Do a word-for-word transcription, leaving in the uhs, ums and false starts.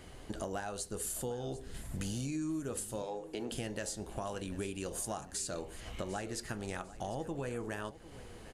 allows the full, beautiful, incandescent quality radial flux. So the light is coming out all the way around